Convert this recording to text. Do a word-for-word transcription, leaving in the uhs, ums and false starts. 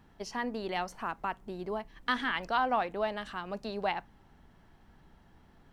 ชั่นดีแล้วสถาปัตย์ดีด้วยอาหารก็อร่อยด้วยนะคะเมื่อกี้แวบ